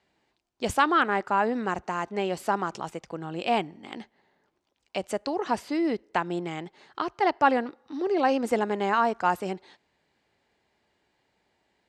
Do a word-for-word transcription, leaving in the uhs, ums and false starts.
Ja samaan aikaan ymmärtää, että ne ei ole samat lasit kuin oli ennen. Että se turha syyttäminen, ajattele paljon, monilla ihmisillä menee aikaa siihen